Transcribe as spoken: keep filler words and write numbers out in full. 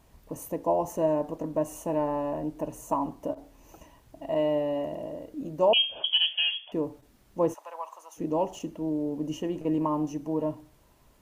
queste cose potrebbe essere interessante. Eh, i dolci, vuoi sapere qualcosa sui dolci? Tu dicevi che li mangi pure.